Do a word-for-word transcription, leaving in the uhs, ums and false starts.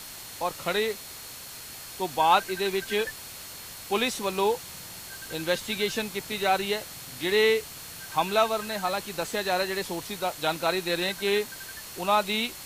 और खड़े तो बाद इहदे विच पुलिस वालों इन्वेस्टिगेशन की जा रही है। जिहड़े हमलावर ने हालांकि दस्सिया जा रहा है, जिहड़े सोर्सिस जानकारी दे रहे हैं कि उन्हां दी